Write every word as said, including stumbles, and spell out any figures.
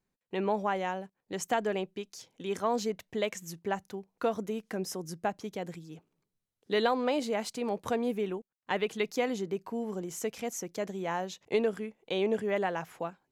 Le Mont-Royal, le stade olympique, les rangées de plex du plateau, cordées comme sur du papier quadrillé. Le lendemain, j'ai acheté mon premier vélo, avec lequel je découvre les secrets de ce quadrillage, une rue et une ruelle à la fois,